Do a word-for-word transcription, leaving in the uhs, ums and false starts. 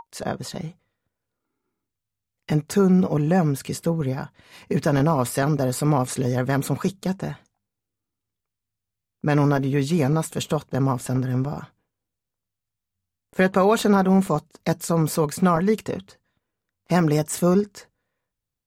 över sig. En tunn och lömsk historia utan en avsändare som avslöjar vem som skickat det. Men hon hade ju genast förstått vem avsändaren var. För ett par år sedan hade hon fått ett som såg snarlikt ut. Hemlighetsfullt,